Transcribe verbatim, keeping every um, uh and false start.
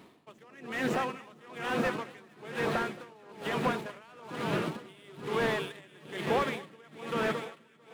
Emoción inmensa, una emoción grande porque después de tanto tiempo encerrado y tuve el, el, el COVID, estuve a punto de